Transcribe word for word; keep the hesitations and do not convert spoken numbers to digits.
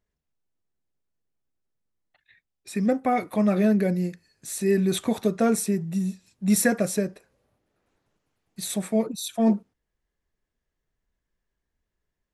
C'est même pas qu'on n'a rien gagné. C'est le score total, c'est dix dix-sept à sept. Ils se font, ils se font